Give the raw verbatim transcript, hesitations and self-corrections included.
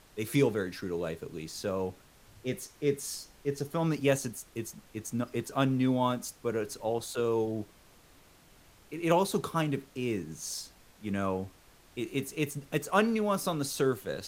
they feel very true to life, at least. So it's it's it's a film that, yes, it's it's it's no, it's unnuanced, but it's also it, it also kind of is, you know, it, it's it's it's unnuanced on the surface.